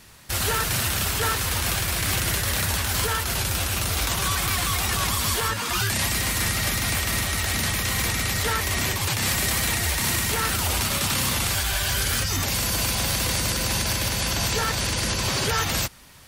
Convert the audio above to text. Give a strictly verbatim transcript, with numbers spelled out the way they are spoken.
Shut!